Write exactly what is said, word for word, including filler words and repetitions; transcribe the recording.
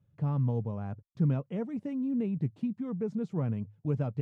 dot com mobile app to mail everything you need to keep your business running with up to